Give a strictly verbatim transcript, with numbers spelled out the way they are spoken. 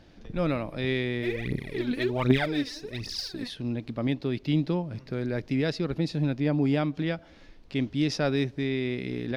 No, no, no. Eh, el, el Guardián es, es, es un equipamiento distinto. Esto, la actividad de ciberrefensa es una actividad muy amplia que empieza desde la